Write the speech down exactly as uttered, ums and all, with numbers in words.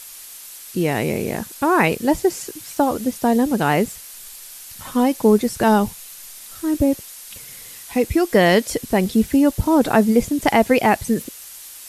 Yeah, yeah, yeah. All right, let's just start with this dilemma, guys. Hi, gorgeous girl. Hi, babe. Hope you're good. Thank you for your pod. I've listened to every ep since